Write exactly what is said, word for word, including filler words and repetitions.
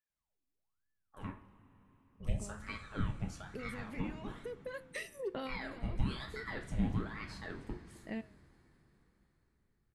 Pensa, pensa. Lo sapevo. Oh no. Eh.